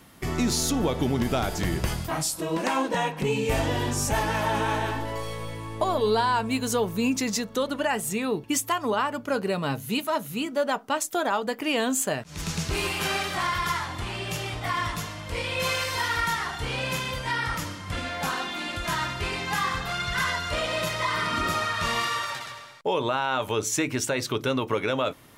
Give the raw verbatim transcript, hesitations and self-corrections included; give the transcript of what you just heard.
e sua comunidade. Pastoral da Criança. Olá, amigos ouvintes de todo o Brasil. Está no ar o programa Viva a Vida da Pastoral da Criança. Viva a vida, viva a vida, viva, viva, viva a vida. Olá, você que está escutando o programa